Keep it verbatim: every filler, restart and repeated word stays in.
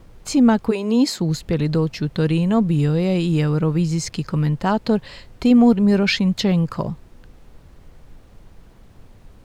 Cima koji nisu uspjeli doći u Torino bio je i eurovizijski komentator Timur Mirošinčenko.